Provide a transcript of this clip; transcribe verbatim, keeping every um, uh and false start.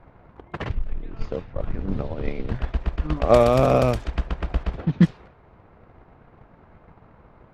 It's so fucking annoying. Uh.